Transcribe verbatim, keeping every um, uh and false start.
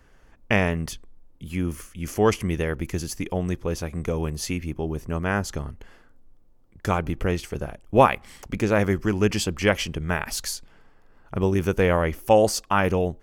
And you've you forced me there because it's the only place I can go and see people with no mask on. God be praised for that. Why? Because I have a religious objection to masks. I believe that they are a false idol